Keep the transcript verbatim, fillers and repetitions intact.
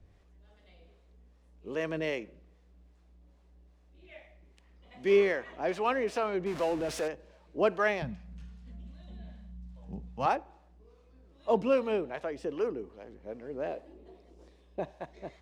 Lemonade. Lemonade. Beer. Beer. I was wondering if someone would be bold enough to say, what brand? What? Oh, Blue Moon. I thought you said Lulu. I hadn't heard that.